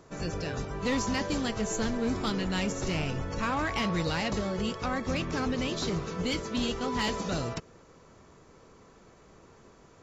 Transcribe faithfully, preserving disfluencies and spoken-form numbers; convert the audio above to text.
system. There's nothing like a sunroof on a nice day. Power and reliability are a great combination. This vehicle has both.